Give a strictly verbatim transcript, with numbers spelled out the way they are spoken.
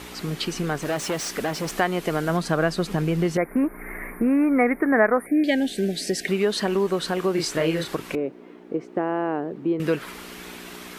Pues muchísimas gracias, gracias Tania, te mandamos abrazos también desde aquí. Y Negrito de la Rosy ya nos, nos escribió saludos, algo distraídos porque está viendo el